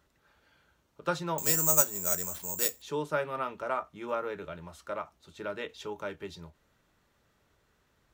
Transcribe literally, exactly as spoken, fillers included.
私のメールマガジンがありますので、詳細の欄から ユーアールエル がありますから、そちらで紹介ページの